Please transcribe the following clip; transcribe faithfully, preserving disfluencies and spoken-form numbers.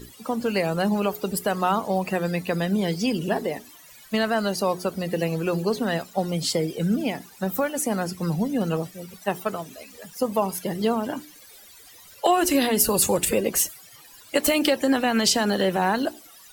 kontrollerande. Hon vill ofta bestämma och hon kräver mycket av mig, men jag gillar det. Mina vänner sa också att de inte längre vill umgås med mig om min tjej är med. Men förr eller senare så kommer hon ju undra varför jag inte träffar dem längre. Så vad ska jag göra? Åh, jag tycker det här är så svårt, Felix. Jag tänker att dina vänner känner dig väl.